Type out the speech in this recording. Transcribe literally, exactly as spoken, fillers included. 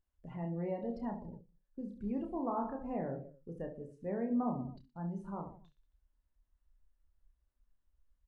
Henrietta Temple, whose beautiful lock of hair was at this very moment on his heart.